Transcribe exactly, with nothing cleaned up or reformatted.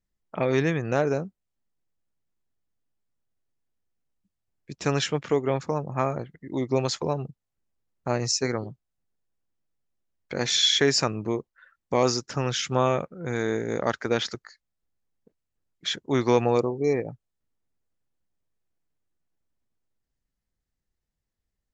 Aa, öyle mi? Nereden? Bir tanışma programı falan mı? Ha, bir uygulaması falan mı? Ha, Instagram'a. Ben şey sandım, bu bazı tanışma e, arkadaşlık şey- uygulamaları oluyor ya.